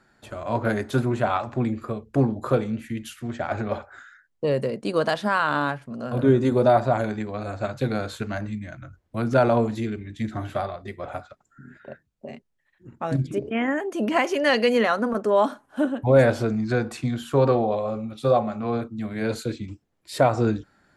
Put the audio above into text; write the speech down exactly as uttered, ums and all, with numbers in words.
就 OK，蜘蛛侠布林克布鲁克林区蜘蛛侠是吧？对对，帝国大厦啊什么哦，的。对，帝国大厦还有帝国大厦，这个是蛮经典的。我是在老友记里面经常刷到帝国大厦。对对，好，今天挺开心的，跟你聊那么多。我也是，你这听说的我知道蛮多纽约的事情，下次